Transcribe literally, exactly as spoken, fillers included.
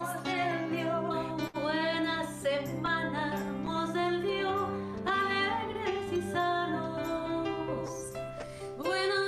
del Dios, buena semana nos del Dios, alegres y sanos.